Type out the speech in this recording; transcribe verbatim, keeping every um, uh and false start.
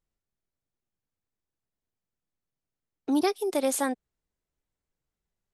Mira qué interesante.